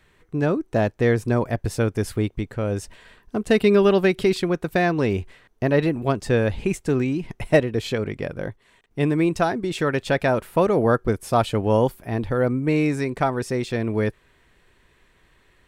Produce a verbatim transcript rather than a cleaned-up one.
Note that there's no episode this week because I'm taking a little vacation with the family, and I didn't want to hastily edit a show together. In the meantime, be sure to check out Photo Work with Sasha Wolf and her amazing conversation with